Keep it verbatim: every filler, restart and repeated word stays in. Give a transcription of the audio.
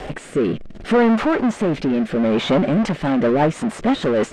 C. For important safety information and to find a licensed specialist,